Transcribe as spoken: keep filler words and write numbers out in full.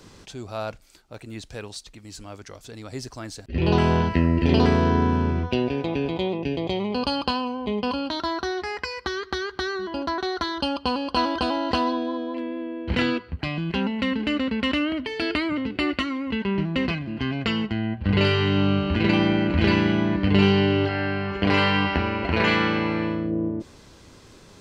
too hard, I can use pedals to give me some overdrive. So anyway, here's a clean sound.